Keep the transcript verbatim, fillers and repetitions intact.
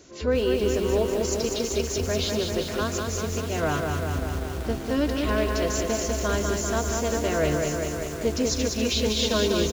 three. It is a morphostitious expression of the car-specific error. The third character specifies a subset of errors. The distribution shown is